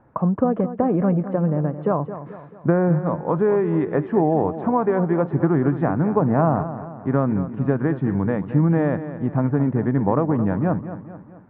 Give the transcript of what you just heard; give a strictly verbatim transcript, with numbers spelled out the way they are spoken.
검토하겠다 이런 입장을 내놨죠. 네, 어제 이 애초 청와대와 협의가 제대로 이루어지지 않은 거냐 이런 기자들의 질문에 김은혜 이 당선인 대변인 뭐라고 했냐면